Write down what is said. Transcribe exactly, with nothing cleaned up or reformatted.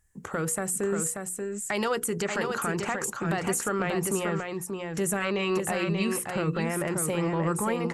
processes. processes. I know it's a different, context, a different context, but this reminds, but this me, reminds of me of designing, designing a youth program, a youth and program saying, well, we're going to